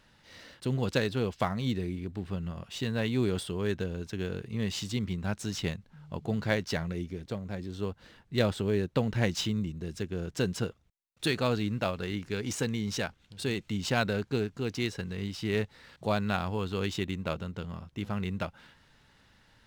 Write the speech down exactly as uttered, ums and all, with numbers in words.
中国在做防疫的一个部分哦，现在又有所谓的这个，因为习近平他之前哦公开讲了一个状态，就是说要所谓的动态清零的这个政策，最高领导的一个一声令下，所以底下的各各阶层的一些官啊，或者说一些领导等等啊，地方领导